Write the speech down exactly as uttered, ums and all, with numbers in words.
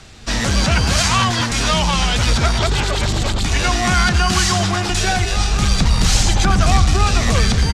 I don't even know how I did it. You know why I know we're gonna win today? Because of our brotherhood.